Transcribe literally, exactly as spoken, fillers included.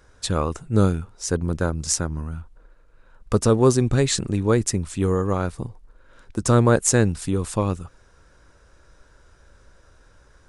"Child, no," said Madame de Saint-Méran. "But I was impatiently waiting for your arrival, that I might send for your father."